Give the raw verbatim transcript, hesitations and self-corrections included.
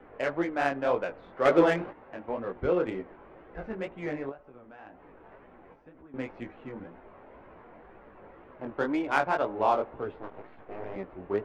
every man know that struggling and vulnerability doesn't make you any less of a man. It simply makes you human. And for me, I've had a lot of personal experience with